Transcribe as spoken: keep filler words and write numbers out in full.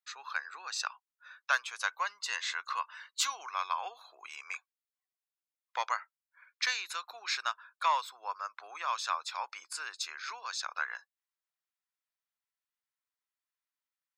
鼠很弱小，但却在关键时刻救了老虎一命。宝贝儿，这一则故事呢，告诉我们不要小瞧比自己弱小的人。